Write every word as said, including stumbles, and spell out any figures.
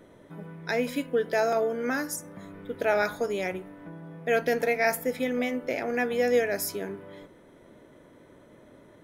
ha dificultado aún más tu trabajo diario, pero te entregaste fielmente a una vida de oración.